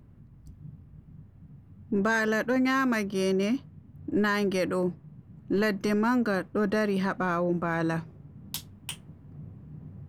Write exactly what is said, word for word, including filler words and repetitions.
Mbaala ɗo nyaama geene, naange ɗo, ladde manga ɗo dari ha ɓaawo mbaala.